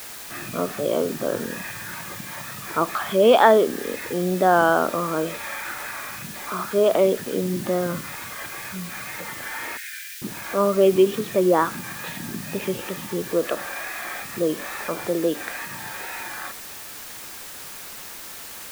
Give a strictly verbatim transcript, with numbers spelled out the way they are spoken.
Okay, I'm done. Okay, I'm in the okay. Okay, I'm in the okay, this is the yacht. This is the secret of lake of the lake.